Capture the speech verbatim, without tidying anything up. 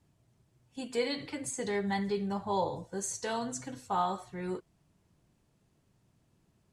He didn't consider mending the hole, the stones could fall through.